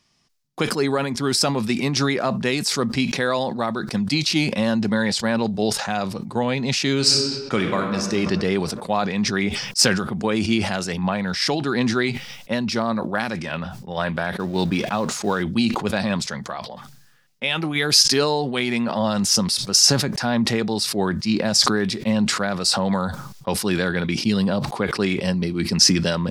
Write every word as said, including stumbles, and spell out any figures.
Quickly running through some of the injury updates from Pete Carroll, Robert Nkemdiche and Demarius Randall both have groin issues. Cody Barton is day-to-day with a quad injury. Cedric Ogbuehi has a minor shoulder injury. And John Radigan, the linebacker, will be out for a week with a hamstring problem. And we are still waiting on some specific timetables for Dee Eskridge and Travis Homer. Hopefully they're going to be healing up quickly and maybe we can see them